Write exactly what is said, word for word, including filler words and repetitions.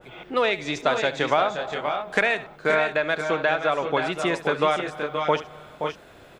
Nu există așa ceva. Cred că demersul de azi al opoziției este doar o